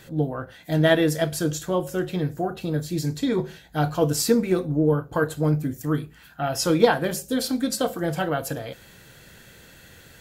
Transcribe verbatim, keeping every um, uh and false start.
lore, and that is episodes twelve, thirteen, and fourteen of season two, uh, called The Symbiote War, parts one through three. Uh, so yeah, there's there's some good stuff we're going to talk about today.